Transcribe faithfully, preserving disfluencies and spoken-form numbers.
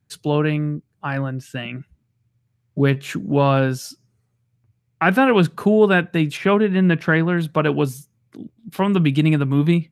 exploding island thing, which was, I thought it was cool that they showed it in the trailers, but it was from the beginning of the movie.